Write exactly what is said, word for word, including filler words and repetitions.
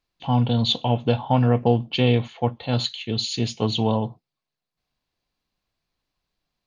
Fountains of the Honourable J. Fortescue ceased as well.